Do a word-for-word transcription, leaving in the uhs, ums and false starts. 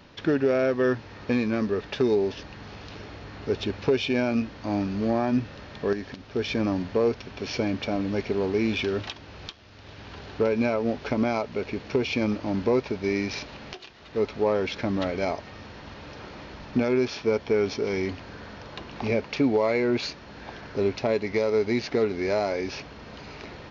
screwdriver, any number of tools that you push in on one, or you can push in on both at the same time to make it a little easier. Right now it won't come out, but if you push in on both of these, both wires come right out. Notice that there's a, you have two wires that are tied together. These go to the eyes.